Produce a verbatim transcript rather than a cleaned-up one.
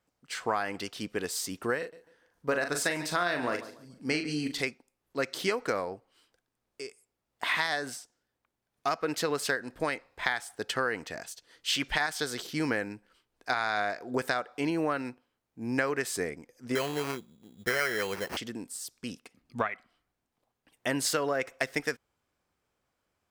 trying to keep it a secret. But at the same time, like, maybe you take, like, Kyoko it has, up until a certain point, passed the Turing test. She passed as a human uh, without anyone noticing. The only barrier was that she didn't speak. Right. And so, like, I think that